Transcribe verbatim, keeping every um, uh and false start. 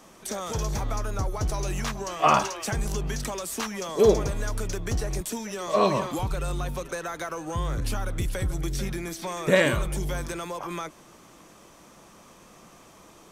Pull up, hop out, and I watch all of you run. Ah. Chinese little bitch call her Soo Young. I want her now cause the bitch acting too young. Oh. Walk of the life, fuck that, I gotta run. Try to be faithful, but cheating is fun. Damn. I'm too fast, then I'm up in my.